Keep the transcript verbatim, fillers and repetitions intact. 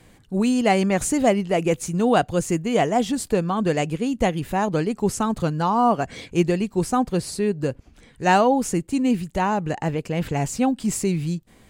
Oui, la M R C Vallée de la Gatineau a procédé à l'ajustement de la grille tarifaire de l'Écocentre Nord et de l'Écocentre Sud. La hausse est inévitable avec l'inflation qui sévit.